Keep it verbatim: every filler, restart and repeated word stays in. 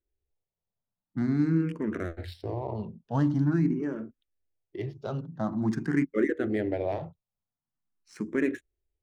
Mm, con razón. Oye, ¿quién lo diría? Es tan, tan- mucho territorio también, ¿verdad? Súper extenso.